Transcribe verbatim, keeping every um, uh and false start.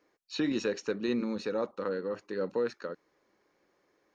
Sügiseks teeb linn uusi rattahoiukohti ka Poska.